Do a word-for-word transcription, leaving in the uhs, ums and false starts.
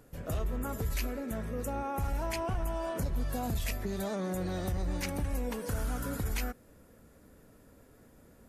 अब न बिछड़ना खुदाया, रब का शुक्राना।